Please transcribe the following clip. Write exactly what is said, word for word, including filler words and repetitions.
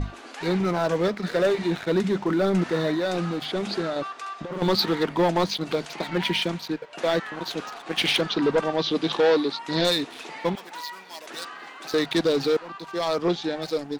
لان العربيات الخليجي الخليجي كلها متهيئه ان الشمس بره مصر غير جوه مصر. انت ما بتستحملش الشمس اللي قاعد في مصر، ما بتستحملش الشمس اللي بره مصر دي خالص نهائي. هم بالنسبه لهم عربيات زي كده، زي برضه في روسيا مثلا